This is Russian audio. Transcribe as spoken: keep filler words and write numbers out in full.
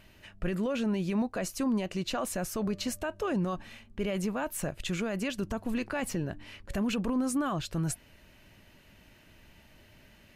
Предложенный ему костюм не отличался особой чистотой, но переодеваться в чужую одежду так увлекательно. К тому же Бруно знал, что на